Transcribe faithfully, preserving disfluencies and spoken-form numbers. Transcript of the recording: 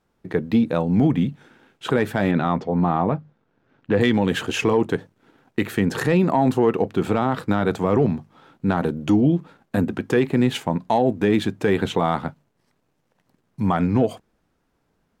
D L Moody schreef hij een aantal malen: de hemel is gesloten. Ik vind geen antwoord op de vraag naar het waarom, naar het doel en de betekenis van al deze tegenslagen. Maar nog